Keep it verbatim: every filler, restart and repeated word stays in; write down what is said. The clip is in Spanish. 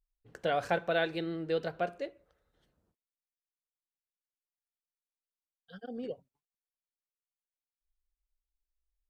trabajar para alguien de otras partes. Ah, mira.